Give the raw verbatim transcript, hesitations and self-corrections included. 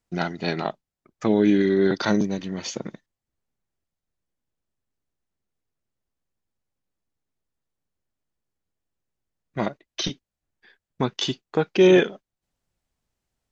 な、みたいな、そういう感じになりましたね。まあ、き、まあ、きっかけ